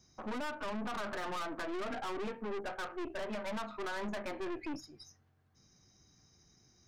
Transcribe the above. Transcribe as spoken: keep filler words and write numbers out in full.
Calcula que un terratrèmol anterior hauria pogut afeblir prèviament els fonaments d'aquests edificis.